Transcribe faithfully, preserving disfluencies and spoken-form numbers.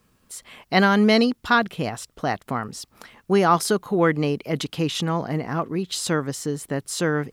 and on many podcast platforms. We also coordinate educational and outreach services that serve